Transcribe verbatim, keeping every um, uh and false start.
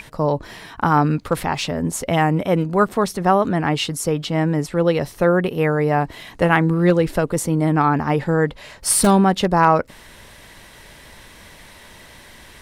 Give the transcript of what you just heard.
Um, professions. And, and workforce development, I should say, Jim, is really a third area that I'm really focusing in on. I heard so much about